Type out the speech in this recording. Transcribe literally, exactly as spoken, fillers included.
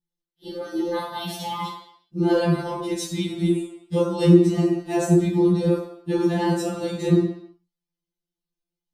You will live my life, Dad. Not everyone gets to be me. Go to LinkedIn, ask the people who do. Know the ads on LinkedIn.